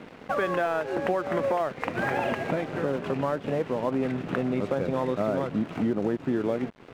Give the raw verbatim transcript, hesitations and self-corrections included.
And uh, support from afar. Thanks for, for March and April. I'll be in, in East okay. Lansing all those two uh, months. You, you gonna wait for your luggage?